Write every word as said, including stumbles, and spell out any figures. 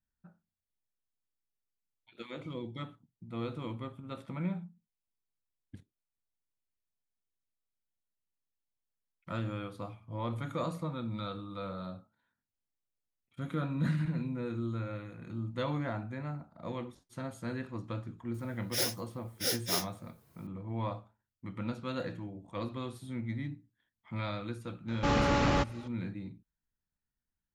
الدوريات الأوروبية الدوريات الأوروبية بتبدأ في تمانية؟ أيوه أيوه صح. هو الفكرة أصلا إن ال- الفكرة إن إن ال- الدوري عندنا أول سنة السنة دي يخلص بدري. كل سنة كان بيخلص أصلا في تسعة مثلا، اللي هو بيبقى الناس بدأت وخلاص بدأوا السيزون الجديد، إحنا لسه بن... لسه بنلعب في السيزون القديم.